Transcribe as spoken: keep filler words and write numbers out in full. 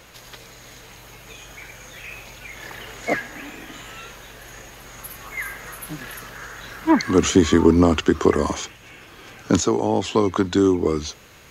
But Fifi would not be put off. And so all Flo could do was